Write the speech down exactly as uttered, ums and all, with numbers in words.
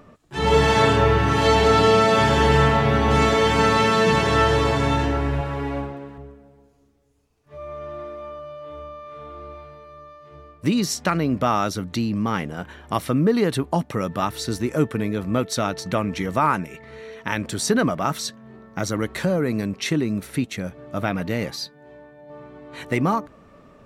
These stunning bars of D minor are familiar to opera buffs as the opening of Mozart's Don Giovanni, and to cinema buffs as a recurring and chilling feature of Amadeus. They mark